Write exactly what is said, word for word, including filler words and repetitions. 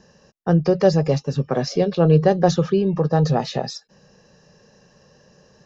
En totes aquestes operacions la unitat va sofrir importants baixes.